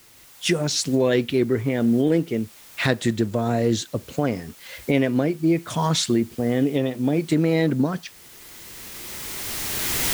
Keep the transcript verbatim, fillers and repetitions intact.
just like Abraham Lincoln had to devise a plan. And it might be a costly plan, and it might demand much